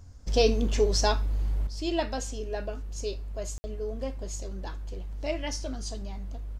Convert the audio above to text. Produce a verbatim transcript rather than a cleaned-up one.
che è inciusa. Sillaba sillaba, sì, questa è lunga e questo è un dattile. Per il resto non so niente.